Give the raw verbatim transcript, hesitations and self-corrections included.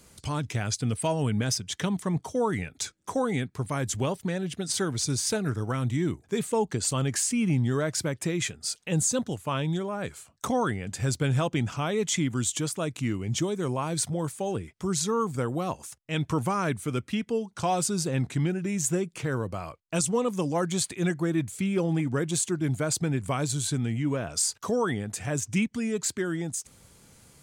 Podcast and the following message come from Corient. Corient provides wealth management services centered around you. They focus on exceeding your expectations and simplifying your life. Corient has been helping high achievers just like you enjoy their lives more fully, preserve their wealth, and provide for the people, causes, and communities they care about. As one of the largest integrated fee-only registered investment advisors in the U S, Corient has deeply experienced